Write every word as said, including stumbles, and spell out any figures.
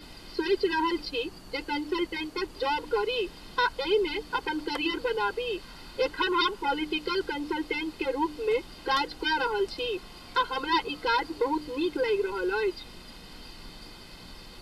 सोच रहल छी जे कंसल्टेंटक जॉब करी आ एहि में अपन करियर बनाबी। एखन हम पॉलिटिकल कंसल्टेंट के रूप में काज कर रहल छी आ हमरा ई काज बहुत नीक लागि रहल अछि।